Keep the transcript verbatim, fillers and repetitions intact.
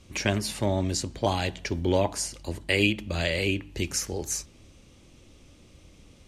Transform is applied to blocks of eight by eight pixels.